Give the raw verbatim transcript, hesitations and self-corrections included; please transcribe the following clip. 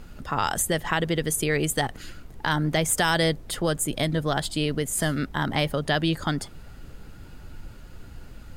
past. They've had a bit of a series that um, they started towards the end of last year with some um, A F L W content.